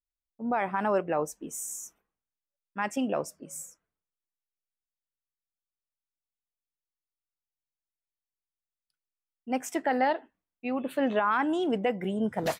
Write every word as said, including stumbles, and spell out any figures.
ரொம்ப அழகான ஒரு blouse piece, matching blouse piece. Next colour beautiful Rani with the green colour.